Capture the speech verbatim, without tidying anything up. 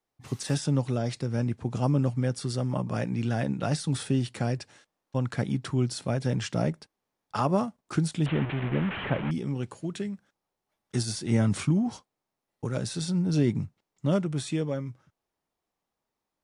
Prozesse noch leichter werden, die Programme noch mehr zusammenarbeiten, die Le- Leistungsfähigkeit von K I-Tools weiterhin steigt. Aber künstliche Intelligenz, K I im Recruiting, ist es eher ein Fluch oder ist es ein Segen? Na, du bist hier beim